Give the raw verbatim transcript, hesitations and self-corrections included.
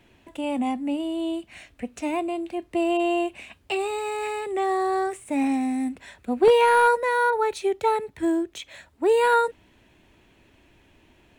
Looking at me, pretending to be innocent, but we all know what you done, Pooch. We all